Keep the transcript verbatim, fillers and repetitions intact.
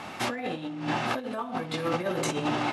praying for longer durability.